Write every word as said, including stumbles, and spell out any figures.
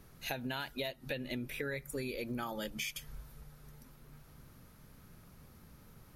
have not yet been empirically acknowledged.